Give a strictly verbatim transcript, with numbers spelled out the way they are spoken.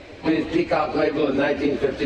Please pick up label nineteen fifty.